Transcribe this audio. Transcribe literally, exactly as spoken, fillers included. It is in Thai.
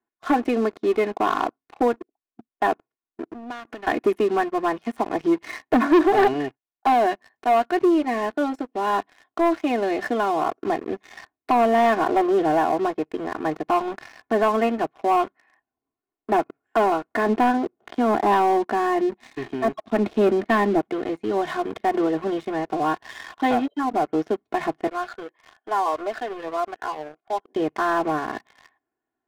ความจริงเมื่อกี้เดือนกว่าพูดแบบมากไปหน่อยจริงๆมันประมาณแค่สองอาทิตย์แต่ว่าอืมเออแต่ว่าก็ดีนะก็รู้สึกว่าก็โอเคเลยคือเราอะเหมือนตอนแรกอะเรารู้อยู่แล้วแหละว่า marketing อะมันจะต้องมันต้องเล่นกับพวกแบบเอ่อการตั้ง เค โอ แอล การอือฮึการทำคอนเทนต์การแบบดู เอส อี โอ ทำการดูอะไรพวกนี้ใช่ไหมแต่ว่าเฮ้ยครับที่เราแบบรู้สึกประทับใจมากคือ เราอะไม่เคยรู้เลยว่ามันเอาพวก data มา